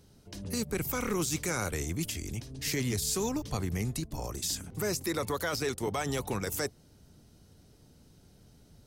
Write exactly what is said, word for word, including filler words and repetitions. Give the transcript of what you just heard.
E per far rosicare i vicini, sceglie solo Pavimenti Polis. Vesti la tua casa e il tuo bagno con l'effetto